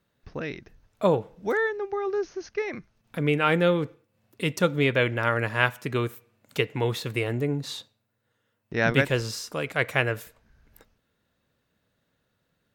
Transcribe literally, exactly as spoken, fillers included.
played. Oh. Where in the world is this game? I mean, I know it took me about an hour and a half to go th- get most of the endings. Yeah. I've because, got... like, I kind of...